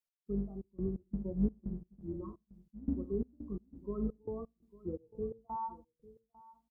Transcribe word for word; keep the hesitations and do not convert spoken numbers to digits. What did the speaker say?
Cuentan con un equipo multidisciplinar, potente con psicólogos, psicoterapeutas,